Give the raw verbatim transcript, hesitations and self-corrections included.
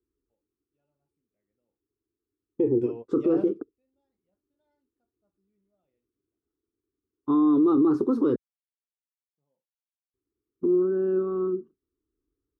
やらなすぎたけど、えっと、ちょっとだけ。やってないかったというにはやりすぎた。ああ、まあまあ、そこそこや。これは、